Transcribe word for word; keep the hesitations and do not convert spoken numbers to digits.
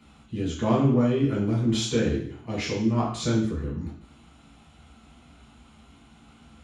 He has gone away, and let him stay. I shall not send for him.